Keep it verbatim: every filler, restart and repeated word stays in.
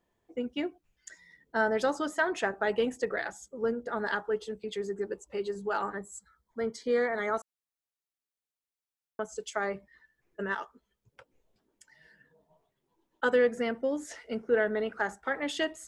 Thank you. Uh, there's also a soundtrack by Gangsta Grass linked on the Appalachian Futures Exhibits page as well. And it's linked here, and I also want to try them out. Other examples include our many class partnerships,